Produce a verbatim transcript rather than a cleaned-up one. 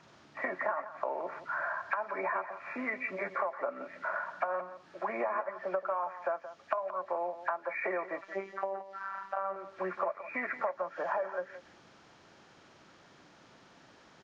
two councils, and we have huge new problems. Um, we are having to look after vulnerable and the shielded people. Um, we've got huge problems with homeless